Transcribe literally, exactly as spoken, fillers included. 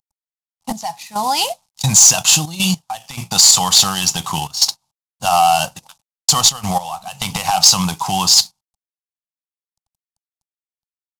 Conceptually? Conceptually, I think the Sorcerer is the coolest. Uh, Sorcerer and Warlock, I think they have some of the coolest